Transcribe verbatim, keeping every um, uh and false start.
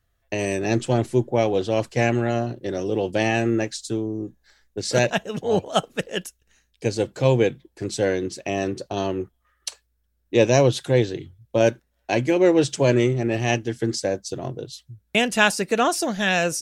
and Antoine Fuqua was off camera in a little van next to the set. I love it. Because of COVID concerns. And um, yeah, that was crazy. But uh, Gilbert was twenty and it had different sets and all this. Fantastic. It also has